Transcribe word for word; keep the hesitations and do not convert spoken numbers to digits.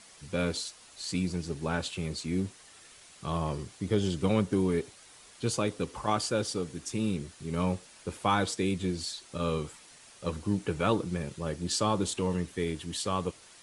best seasons of Last Chance U, um, because just going through it, just like the process of the team, you know, the five stages of of group development. Like we saw the storming phase, we saw the